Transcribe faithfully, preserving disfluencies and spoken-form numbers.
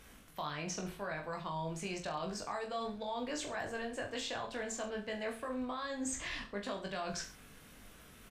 find some forever homes. These dogs are the longest residents at the shelter, and some have been there for months. We're told the dogs